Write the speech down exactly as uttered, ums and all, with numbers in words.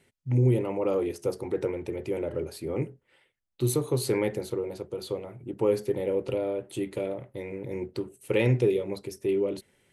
muy enamorado y estás completamente metido en la relación, tus ojos se meten solo en esa persona y puedes tener a otra chica en, en tu frente, digamos, que esté igual.